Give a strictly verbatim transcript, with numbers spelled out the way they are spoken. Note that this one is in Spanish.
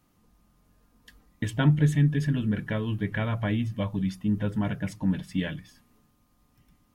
Están presentes en los mercados de cada país bajo distintas marcas comerciales.